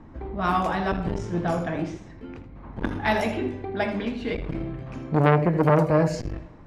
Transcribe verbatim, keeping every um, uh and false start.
Wow, I love this without ice. I like it like milkshake. You like it without ice?